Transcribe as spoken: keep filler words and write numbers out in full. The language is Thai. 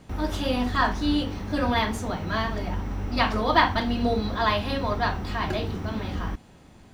โอเคค่ะพี่คือโรงแรมสวยมากเลยอะอยากรู้ว่าแบบมันมีมุมอะไรให้มดแบบถ่ายได้อีกบ้างไหมคะ